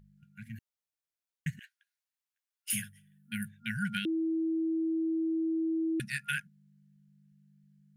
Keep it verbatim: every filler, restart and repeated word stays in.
Yeah, I, I heard about it. I,